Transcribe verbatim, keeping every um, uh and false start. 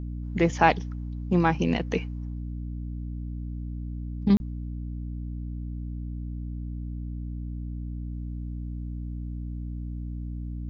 de sal, imagínate.